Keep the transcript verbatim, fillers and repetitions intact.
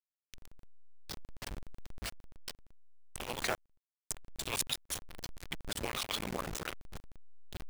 It's one o'clock in the morning for